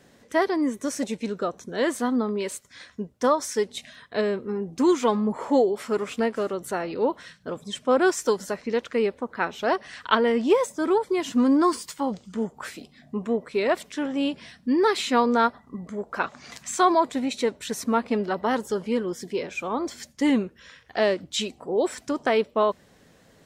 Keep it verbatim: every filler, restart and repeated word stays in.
Teren jest dosyć wilgotny, za mną jest dosyć y, dużo mchów różnego rodzaju, również porostów, za chwileczkę je pokażę, ale jest również mnóstwo bukwi, bukiew, czyli nasiona buka. Są oczywiście przysmakiem dla bardzo wielu zwierząt, w tym e, dzików. Tutaj po